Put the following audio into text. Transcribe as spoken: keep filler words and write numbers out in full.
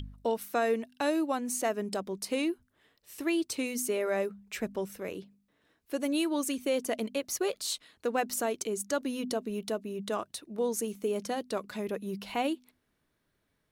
or phone oh one seven two two, three two zero, three three three. For the New Wolsey Theatre in Ipswich, the website is w w w dot wolsey theatre dot co dot u k.